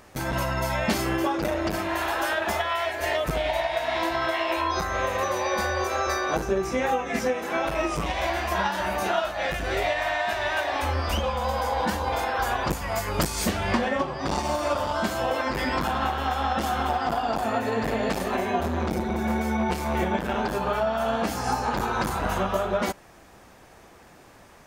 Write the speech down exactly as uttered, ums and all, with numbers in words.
Hasta el cielo dice, pero juro por mi madre que me cante más, no pagar.